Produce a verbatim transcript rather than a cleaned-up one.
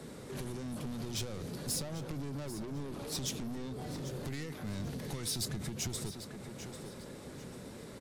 поведението на държавата. Само преди една година всички ние приехме кой с какви чувства